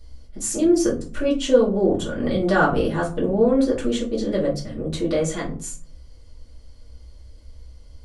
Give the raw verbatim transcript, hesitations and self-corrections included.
It seems that the preacher Walton in Derby hath been warned that we shall be delivered to him two days hence.